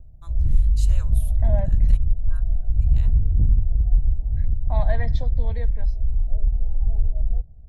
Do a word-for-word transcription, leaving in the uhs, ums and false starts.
şey olsun. Evet. Diye. Aa, evet çok doğru yapıyorsun.